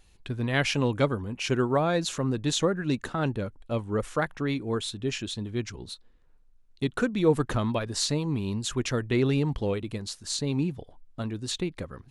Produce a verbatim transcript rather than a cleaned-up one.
to the national government should arise from the disorderly conduct of refractory or seditious individuals, it could be overcome by the same means which are daily employed against the same evil under the state government.